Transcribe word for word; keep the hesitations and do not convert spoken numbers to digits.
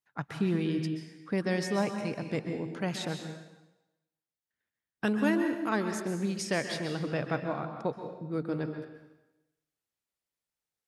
a period where there's likely a bit more pressure. And when I was kind of researching a little bit about what, what we were going to